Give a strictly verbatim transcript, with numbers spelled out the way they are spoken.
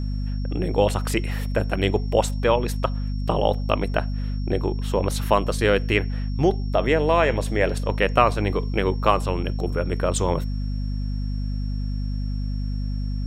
niin kuin osaksi tätä niin kuin postteollista taloutta, mitä niin kuin Suomessa fantasioitiin, mutta vielä laajemmassa mielessä, okei, tämä on se niin kuin, niin kuin kansallinen kuvio, mikä on Suomessa